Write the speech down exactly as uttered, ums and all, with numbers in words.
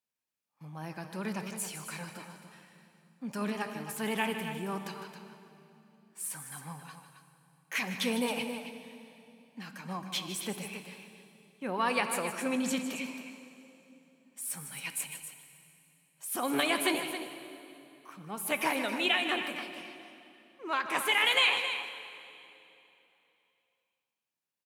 お前がどれだけ強かろうと、どれだけ恐れられていようと、そんなもんは関係ねえ。仲間を切り捨てて弱いやつを踏みにじって、そんなやつにそんなやつにこの世界の未来なんて任せられねえ。